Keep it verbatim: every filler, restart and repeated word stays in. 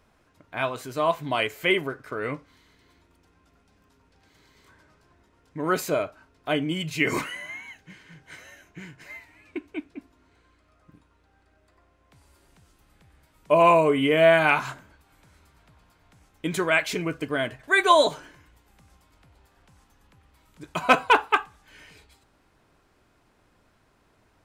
Alice is off, my favorite crew. Marissa, I need you. Oh, yeah. Interaction with the ground. Wriggle!